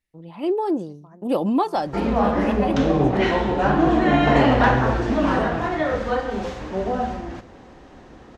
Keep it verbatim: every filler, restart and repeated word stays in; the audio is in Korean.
우리 할머니. 우리 엄마도 안 돼요. 우리 할머니.